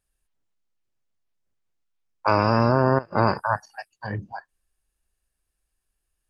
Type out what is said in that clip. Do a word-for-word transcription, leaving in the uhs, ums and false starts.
อ่าอ่าอ่าใช่ใช่ใช่